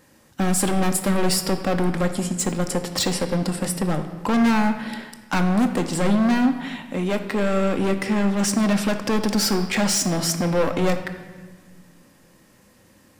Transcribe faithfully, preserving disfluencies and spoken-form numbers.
sedmnáctého listopadu dva tisíce dvacet tři se tento festival koná a mě teď zajímá, jak, jak vlastně reflektujete tu současnost, nebo jak